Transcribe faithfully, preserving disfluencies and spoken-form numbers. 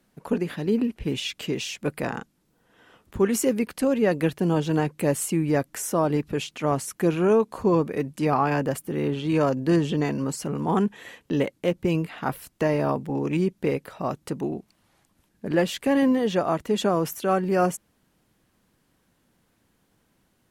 کردی خلیل پیشکش بکه. پلیس ویکتوریا گرتن آجنک سی و یک سالی پشت راست کرد که به ادعای دستریجی دو جنین مسلمان لئپینگ هفته یا بوری پیک هات بو. لشکرین جا ارتش استرالیا